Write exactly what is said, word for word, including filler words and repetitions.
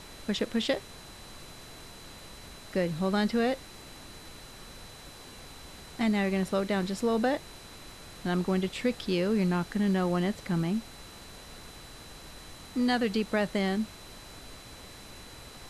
Push it, push it. Good. Hold on to it. And now you're going to slow it down just a little bit. And I'm going to trick you. You're not going to know when it's coming. Another deep breath in.